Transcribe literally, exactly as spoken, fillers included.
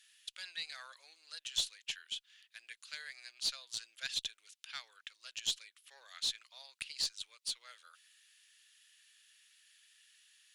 suspending our own legislatures and declaring themselves invested with power to legislate for us in all cases whatsoever.